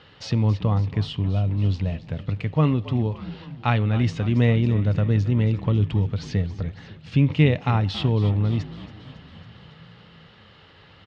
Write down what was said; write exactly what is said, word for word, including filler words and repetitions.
molto anche sulla newsletter, perché quando tu hai una lista di mail, un database di mail, quello è tuo per sempre. Finché hai solo una lista